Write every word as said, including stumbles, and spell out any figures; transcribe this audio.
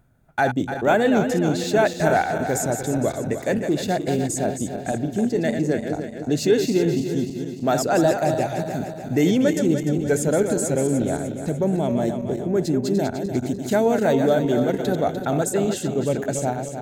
Abe ranar Litinin sha tara ga Satumba da karfe sha ɗaya na safe a bikin jana'izarta da shirye-shiryen biki masu alaƙa da haka da yi mataimakin ga sarautar sarauniya ta ban mamaki da kuma jinjina da kyakkyawar rayuwa mai martaba a matsayin shugabar ƙasa.